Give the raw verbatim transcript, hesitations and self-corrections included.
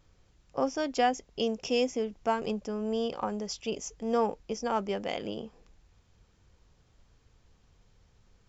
also just in case you bump into me on the streets no it's not A beer belly